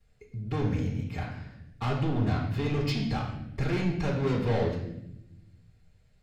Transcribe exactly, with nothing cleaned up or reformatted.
domenica ad una velocità trentadue volte